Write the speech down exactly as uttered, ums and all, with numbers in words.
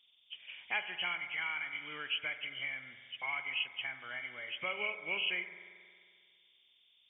After Tommy John, I mean, we wwere expecting him August, September anyways, but we'll we'll see.